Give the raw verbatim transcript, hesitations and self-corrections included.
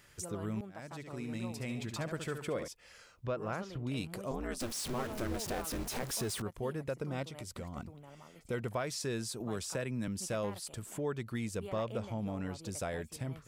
The room magically maintains your temperature of choice. But last week, owners of smart thermostats in Texas reported that the magic is gone. Their devices were setting themselves to four degrees above the homeowner's desired temperature.